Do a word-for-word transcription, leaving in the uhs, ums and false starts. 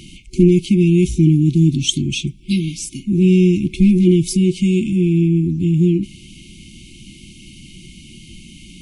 کمکی برای خانواده داشته باشیم و توی نفسیه که به